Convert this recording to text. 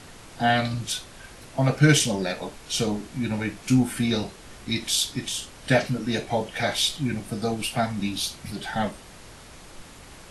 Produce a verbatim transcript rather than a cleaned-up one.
and on a personal level. So, you know, I do feel it's it's definitely a podcast, you know, for those families that have